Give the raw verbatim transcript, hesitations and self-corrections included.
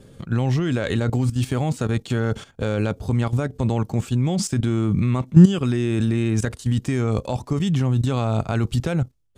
L'enjeu et la, et la grosse différence avec euh, euh, la première vague pendant le confinement, c'est de maintenir les, les activités euh, hors Covid, j'ai envie de dire, à, à l'hôpital.